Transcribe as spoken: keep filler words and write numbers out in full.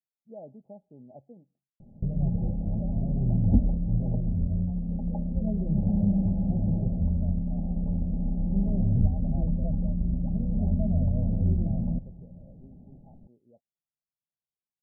Yeah, good question. I think